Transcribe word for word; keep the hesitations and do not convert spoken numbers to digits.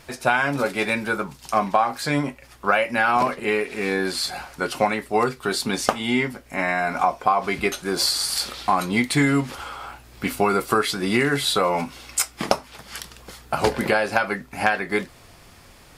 It's time to get into the unboxing. Right now it is the twenty-fourth, Christmas Eve, and I'll probably get this on YouTube before the first of the year, so I hope you guys have a, had a good